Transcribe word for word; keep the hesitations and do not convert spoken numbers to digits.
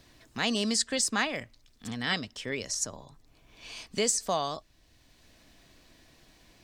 My name is Chris Meyer, and I'm a curious soul. This fall,